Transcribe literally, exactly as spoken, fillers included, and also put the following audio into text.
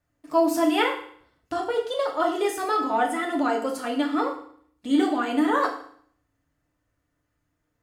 कौसल्या, तपाईँ किन अहिलेसम्म घर जानुभएको छैन हँ? ढिलो भएन र?